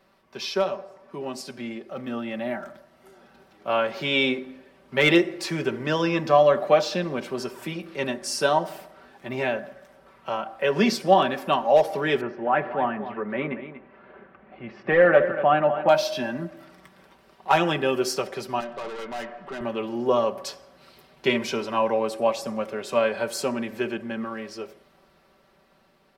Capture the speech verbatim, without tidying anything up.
the show, Who Wants to Be a Millionaire. Uh, he made it to the million dollar question, which was a feat in itself. And he had uh, at least one, if not all three of his lifelines remaining. He stared at the final question. I only know this stuff because, my, by the way, my grandmother loved game shows, and I would always watch them with her. So I have so many vivid memories of